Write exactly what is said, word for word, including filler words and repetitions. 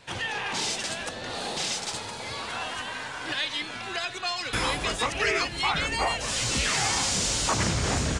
雷神プラグマオル逃げられる。